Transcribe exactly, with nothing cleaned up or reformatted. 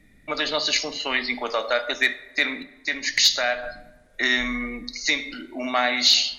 uma das nossas funções enquanto autarcas é ter, termos que estar um, sempre o mais